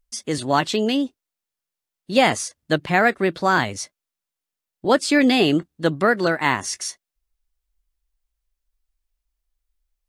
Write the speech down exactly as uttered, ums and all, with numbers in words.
is watching me? Yes, the parrot replies. What's your name? The burglar asks.